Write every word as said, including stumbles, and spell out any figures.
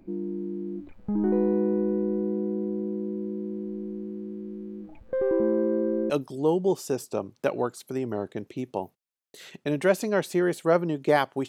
A global system that works for the American people. In addressing our serious revenue gap, we